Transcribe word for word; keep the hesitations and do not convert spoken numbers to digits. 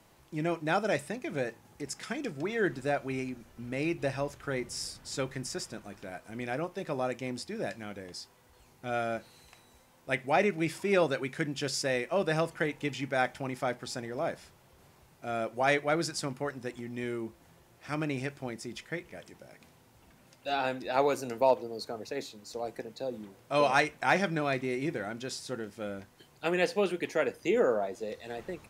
You know, now that I think of it, it's kind of weird that we made the health crates so consistent like that. I mean, I don't think a lot of games do that nowadays. Uh, like, why did we feel that we couldn't just say, oh, the health crate gives you back twenty-five percent of your life? Uh, why, why was it so important that you knew how many hit points each crate got you back? Um, I wasn't involved in those conversations, so I couldn't tell you. Oh, I, I have no idea either. I'm just sort of... Uh... I mean, I suppose we could try to theorize it, and I think